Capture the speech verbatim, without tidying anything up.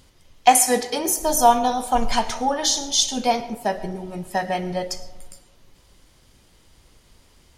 Es wird insbesondere von katholischen Studentenverbindungen verwendet.